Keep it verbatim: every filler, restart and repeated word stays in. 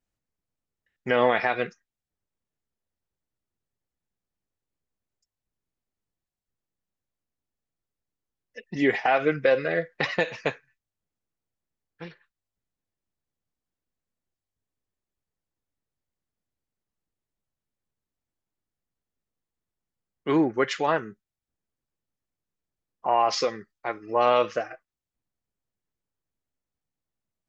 No, I haven't. You haven't been there? Ooh, which one? Awesome. I love that.